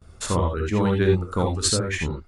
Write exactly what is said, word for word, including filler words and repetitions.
Father joined in the conversation.